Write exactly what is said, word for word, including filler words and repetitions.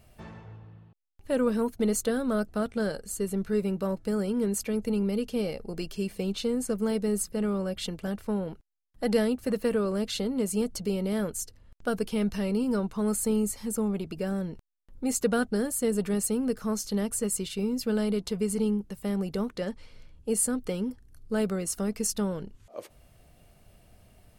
Federal Health Minister Mark Butler says improving bulk billing and strengthening Medicare will be key features of Labor's federal election platform. A date for the federal election is yet to be announced, but the campaigning on policies has already begun. Mister Butler says addressing the cost and access issues related to visiting the family doctor is something Labor is focused on.